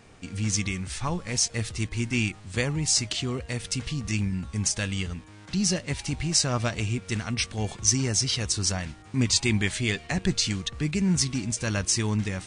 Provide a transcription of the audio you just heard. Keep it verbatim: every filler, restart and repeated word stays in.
wie Sie den V S F T P D Very Secure F T P Daemon installieren. Dieser F T P-Server erhebt den Anspruch, sehr sicher zu sein. Mit dem Befehl aptitude beginnen Sie die Installation der